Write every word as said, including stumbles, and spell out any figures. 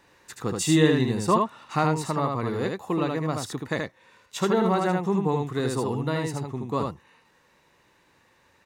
특허 지엘린에서 항산화 발효의 콜라겐 마스크팩, 천연 화장품 봉프레에서 온라인 상품권,